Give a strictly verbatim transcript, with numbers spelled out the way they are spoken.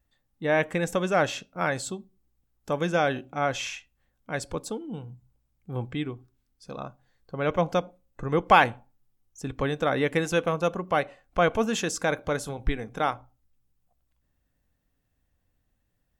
E aí a criança talvez ache, ah, isso talvez ache, ah, isso pode ser um vampiro, sei lá. Então é melhor perguntar pro meu pai se ele pode entrar. E a criança vai perguntar pro pai, pai, eu posso deixar esse cara que parece um vampiro entrar?